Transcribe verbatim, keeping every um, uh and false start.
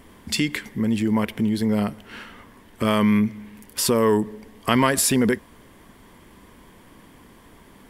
Teak, many of you might have been using that. Um, so I might seem a bit